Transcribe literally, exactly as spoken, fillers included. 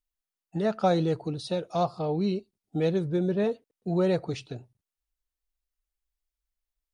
Neqayîle ku li ser axa wî meriv bimire û were kuştin.